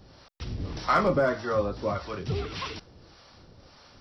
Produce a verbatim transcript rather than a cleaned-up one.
I'm a bad girl, that's why I put it.